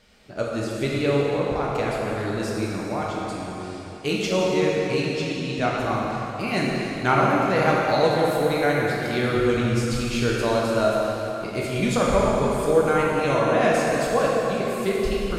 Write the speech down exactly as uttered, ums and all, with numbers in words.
of this video or podcast, whenever you're listening or watching to, H O M A G E dot com. And not only do they have all of your forty-niners gear, hoodies, t-shirts, all that stuff, if you use our promo code four nine E R S, guess what? You get fifteen